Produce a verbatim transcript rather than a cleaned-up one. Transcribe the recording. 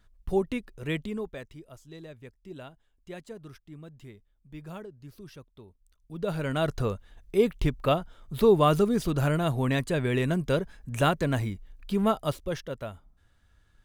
Photic retinopathy असलेल्या व्यक्तीला त्याच्या दृष्टीमध्ये बिघाड दिसू शकतो, उदाहरणार्थ एक ठिपका जो वाजवी सुधारणा होण्याच्या वेळेनंतर जात नाही किंवा अस्पष्टता.